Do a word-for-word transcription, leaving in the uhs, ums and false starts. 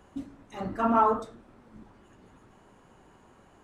and come out